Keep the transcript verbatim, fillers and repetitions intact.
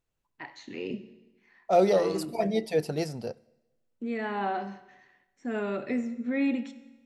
actually. Oh yeah, it's quite Um, near to Italy, isn't it? yeah, so it's really cute.